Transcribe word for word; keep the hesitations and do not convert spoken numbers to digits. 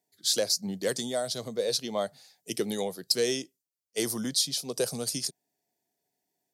slechts nu dertien jaar zeg maar, bij Esri, maar ik heb nu ongeveer twee evoluties van de technologie